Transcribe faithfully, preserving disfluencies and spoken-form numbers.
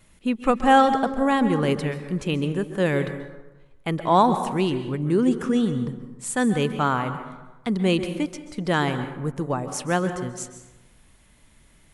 He propelled a perambulator containing the third, and all three were newly cleaned, Sunday-fied, and made fit to dine with the wife's relatives.